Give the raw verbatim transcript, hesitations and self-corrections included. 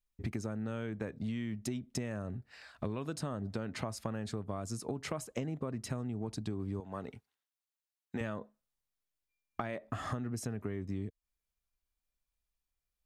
because I know that you deep down, a lot of the time, don't trust financial advisors or trust anybody telling you what to do with your money. Now, I one hundred percent agree with you.